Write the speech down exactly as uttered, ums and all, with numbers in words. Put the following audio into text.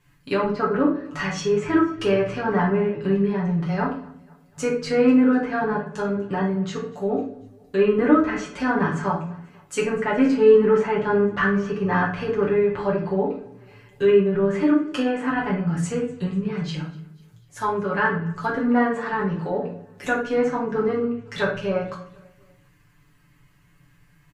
영적으로 다시 새롭게 태어남을 의미하는데요. 즉 죄인으로 태어났던 나는 죽고 의인으로 다시 태어나서 지금까지 죄인으로 살던 방식이나 태도를 버리고 의인으로 새롭게 살아가는 것을 의미하죠. 성도란 거듭난 사람이고 그렇기에 성도는 그렇게